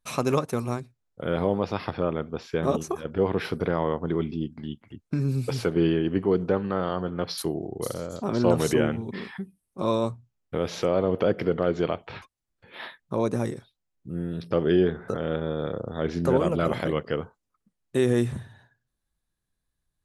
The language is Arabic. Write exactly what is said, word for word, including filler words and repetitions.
صحى دلوقتي ولا حاجة؟ آه، هو مسحها فعلا، بس اه يعني صح. بيهرش في دراعه وعمال يقول ليج ليج ليج. بس بي- بيجي قدامنا عامل نفسه آه، عامل صامد يعني. نفسه. اه. بس انا متأكد انه عايز يلعب. هو دي حقيقة. مم، طب ايه، آه عايزين طب اقول نلعب لك لعبة على حلوة حاجة. كده. ايه هي؟